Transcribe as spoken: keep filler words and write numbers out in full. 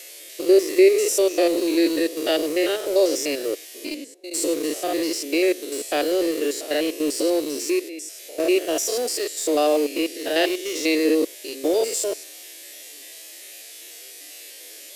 Dos deles só dá um líder na meia-dúzia. Sobre falecimento, parâmetros para inclusão dos itens, orientação sexual, identidade de gênero e emoção.